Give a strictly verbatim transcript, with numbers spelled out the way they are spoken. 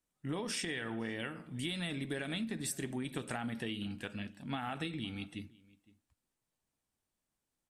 Lo shareware viene liberamente distribuito tramite Internet, ma ha dei limiti.